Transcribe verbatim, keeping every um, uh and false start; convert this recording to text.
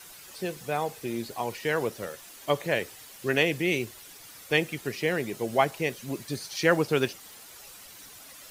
tip Val, please. I'll share with her. Okay, Renee B, thank you for sharing it, but why can't you just share with her that